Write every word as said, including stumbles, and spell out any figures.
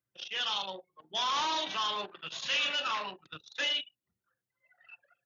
Shit all over the walls, all over the ceiling, all over the sink.